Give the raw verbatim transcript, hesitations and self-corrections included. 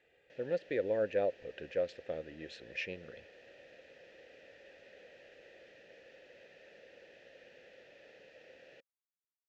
There must be a large output to justify the use of machinery.